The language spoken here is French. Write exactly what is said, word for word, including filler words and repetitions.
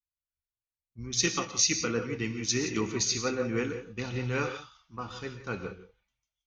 Le musée participe à la Nuit des musées et au festival annuel Berliner Märchentage.